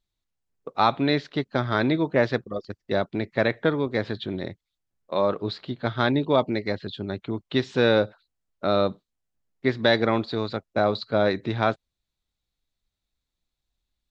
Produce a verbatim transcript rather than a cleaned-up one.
तो आपने इसकी कहानी को कैसे प्रोसेस किया, आपने कैरेक्टर को कैसे चुने, और उसकी कहानी को आपने कैसे चुना कि वो किस अ, अ, किस बैकग्राउंड से हो सकता है, उसका इतिहास।